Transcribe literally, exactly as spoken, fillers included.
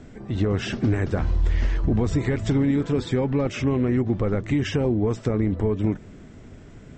još ne da. U Bosni i Hercegovini jutros je oblačno, na jugu pada kiša, u ostalim područjima